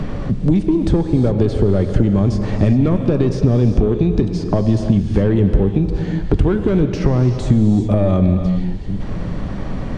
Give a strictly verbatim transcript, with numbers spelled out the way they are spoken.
We've been talking about this for like three months, and not that it's not important, it's obviously very important, but we're going to try to um,